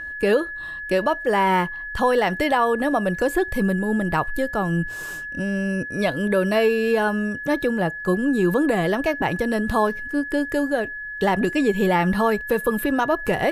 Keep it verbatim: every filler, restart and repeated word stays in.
Kiểu kiểu bắp là thôi làm tới đâu, nếu mà mình có sức thì mình mua mình đọc, chứ còn um, nhận donate um, nói chung là cũng nhiều vấn đề lắm các bạn, cho nên thôi cứ cứ cứ làm được cái gì thì làm thôi. Về phần phim Ma Bóp kể